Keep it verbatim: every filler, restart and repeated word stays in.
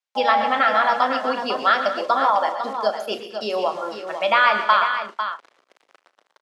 กินร้านนี้มานานแล้วแล้วตอนนี้กูหิวมากแต่กูต้องรอแบบเกือบสิบคิวอ่ะมันไม่ได้หรือเปล่า